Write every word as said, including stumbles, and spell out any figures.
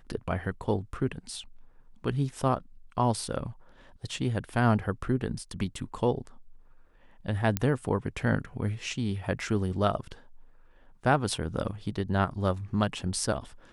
affected by her cold prudence, but he thought also that she had found her prudence to be too cold, and had therefore returned where she had truly loved. Vavasor, though he did not love much himself,